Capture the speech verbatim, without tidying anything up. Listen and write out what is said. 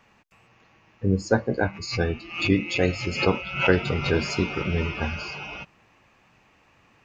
In the second episode, Duke chases Doctor Proton to a secret moon base.